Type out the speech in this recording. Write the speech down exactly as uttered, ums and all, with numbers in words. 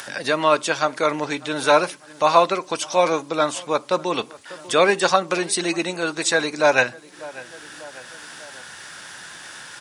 Jamoatchi hamkor Muhiddin Zarif Bahodir Qo'chqorov bilan suhbatda bo'lib, joriy jahon birinchiligining o'zgachaliklari